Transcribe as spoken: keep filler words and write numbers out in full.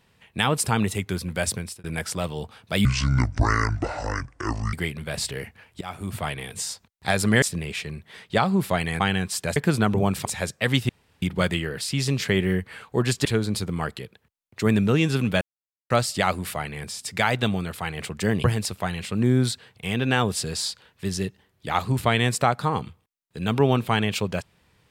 Now it's time to take those investments to the next level by using the brand behind every great investor, Yahoo Finance. As America's destination, Yahoo Finance, Finance America's number one finance, has everything you need, whether you're a seasoned trader or just chosen to the market. Join the millions of investors who trust Yahoo Finance to guide them on their financial journey. For comprehensive financial news and analysis, visit yahoo finance dot com, the number one financial destination.